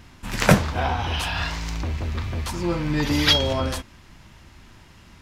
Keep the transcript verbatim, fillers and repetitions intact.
Ah, this is with medieval on it.